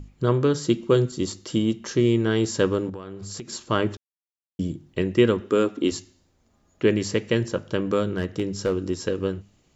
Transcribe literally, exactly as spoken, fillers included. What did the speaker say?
Number sequence is T three nine seven one six five E and date of birth is twenty-second September nineteen seventy-seven.